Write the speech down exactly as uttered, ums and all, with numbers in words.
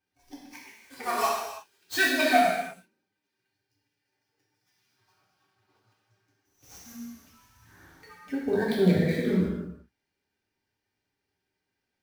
大哥，这怎么可能？这股还挺严实的嘛。